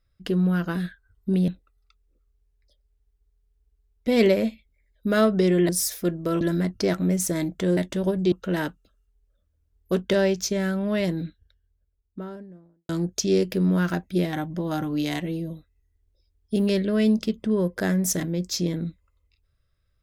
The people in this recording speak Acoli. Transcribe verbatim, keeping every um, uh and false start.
ki mwaka mia. Pele ma obedo las football matek me Santos tuko di club otoyo ceng angwen ma onong tye ki mwaka pyera aboro wiye aryo. Inge lweny ki two kansa me cin.